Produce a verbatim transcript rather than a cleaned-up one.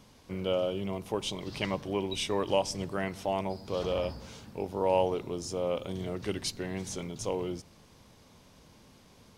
And, uh, you know, unfortunately we came up a little bit short, lost in the grand final, but uh, overall it was, uh, you know, a good experience, and it's always